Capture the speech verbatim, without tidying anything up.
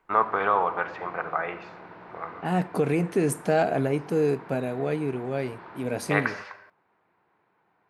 No espero volver siempre al país. No, no. Ah, Corrientes está al ladito de Paraguay, Uruguay y Ex. Brasil.